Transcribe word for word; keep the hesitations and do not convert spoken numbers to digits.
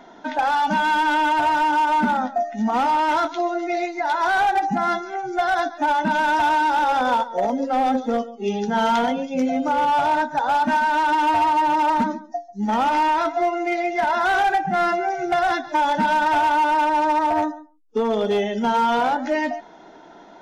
तारा माँ पुलियार कान्ना छाड़ा अन्य शक्ति नाई माँ तारा माँ पुलियार कान्ना छाड़ा तोरे ना देख